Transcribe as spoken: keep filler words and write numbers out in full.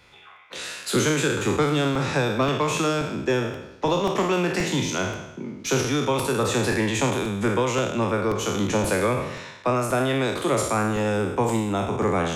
Słyszymy się, upewniam. Panie pośle, podobno problemy techniczne przeszkodziły Polsce dwa tysiące pięćdziesiąt w wyborze nowego przewodniczącego. Pana zdaniem, która z pań powinna poprowadzić